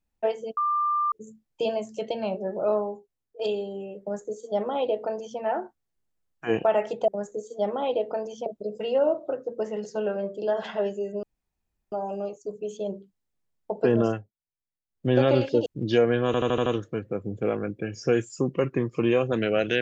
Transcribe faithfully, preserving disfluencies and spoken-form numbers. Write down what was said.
A veces tienes que tener, o, eh, ¿cómo es que se llama? Aire acondicionado. Sí. Para quitar, ¿cómo es que se llama? Aire acondicionado de frío, porque pues el solo ventilador a veces no, no, no es suficiente. O pues no sé. Pena. ¿Tú Misma qué respuesta. elegirías? Yo misma respuesta, sinceramente. Soy súper team frío, o sea, me vale